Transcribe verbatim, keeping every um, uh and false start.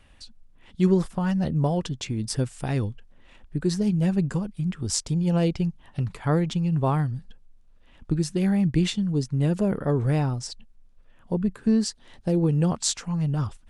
You will find that multitudes have failed because they never got into a stimulating, encouraging environment, because their ambition was never aroused, or because they were not strong enough